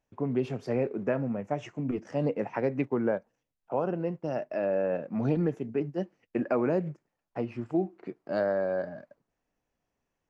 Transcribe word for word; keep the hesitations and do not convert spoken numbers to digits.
يكون بيشرب سجاير قدامه، ما ينفعش يكون بيتخانق، الحاجات دي كلها. حوار ان انت آه، مهم في البيت ده، الاولاد هيشوفوك آه،